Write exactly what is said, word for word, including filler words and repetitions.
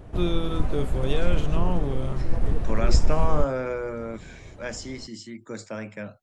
de, de voyage, non? Ou, euh, Pour l'instant, euh... ah si, si, si, Costa Rica.